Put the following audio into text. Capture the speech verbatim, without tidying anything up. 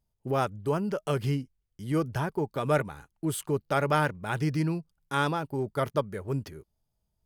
वा द्वन्द्वअघि योद्धाको कम्मरमा उसको तरबार बाँधिदिनु आमाको कर्तव्य हुन्थ्यो।